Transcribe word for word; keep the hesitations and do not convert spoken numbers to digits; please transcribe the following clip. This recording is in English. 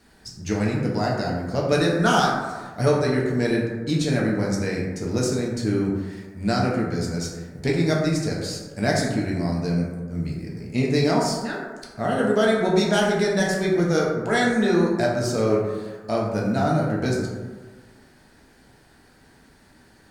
joining the Black Diamond Club. But if not, I hope that you're committed each and every Wednesday to listening to None of Your Business, picking up these tips and executing on them immediately. Anything else? No. All right, everybody. We'll be back again next week with a brand new episode of the None of Your Business